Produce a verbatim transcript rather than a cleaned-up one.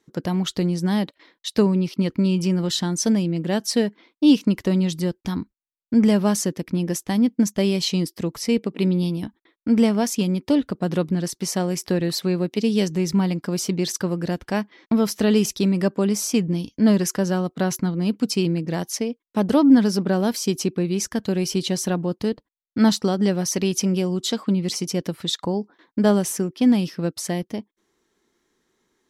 потому что не знают, что у них нет ни единого шанса на иммиграцию, и их никто не ждет там. Для вас эта книга станет настоящей инструкцией по применению. Для вас я не только подробно расписала историю своего переезда из маленького сибирского городка в австралийский мегаполис Сидней, но и рассказала про основные пути иммиграции, подробно разобрала все типы виз, которые сейчас работают, нашла для вас рейтинги лучших университетов и школ, дала ссылки на их веб-сайты,